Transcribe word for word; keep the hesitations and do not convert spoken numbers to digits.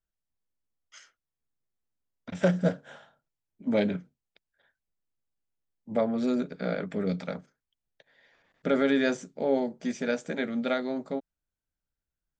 Bueno, vamos a, a ver por otra. ¿Preferirías o quisieras tener un dragón como